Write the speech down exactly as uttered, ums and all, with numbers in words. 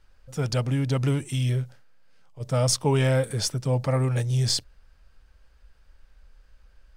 W W E. Otázkou je, jestli to opravdu není